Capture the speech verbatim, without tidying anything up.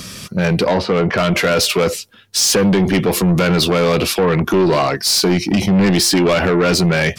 and also in contrast with sending people from Venezuela to foreign gulags. So you, you can maybe see why her resume